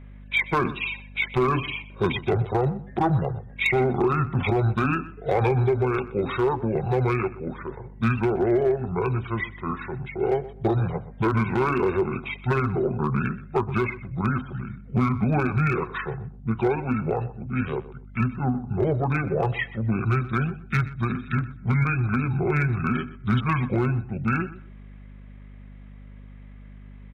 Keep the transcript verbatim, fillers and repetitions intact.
Space. Space has come from Brahman. So right from the Anandamaya Kosha to Annamaya Kosha. These are all manifestations of Brahman. That is why I have explained already, but just briefly. We do any action because we want to be happy. If you, nobody wants to do anything, if they, if willingly, knowingly, this is going to be